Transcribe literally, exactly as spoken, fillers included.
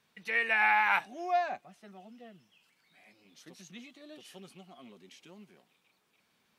Idylle! Ruhe! Was denn, warum denn? Mensch, willst du es nicht, idyllisch? Dort vorne ist noch ein Angler, den stören wir.